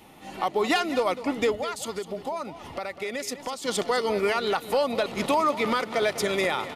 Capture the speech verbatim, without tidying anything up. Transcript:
apoyando al club de Guasos de Pucón para que en ese espacio se pueda congregar la fonda y todo lo que marca la chilenidad.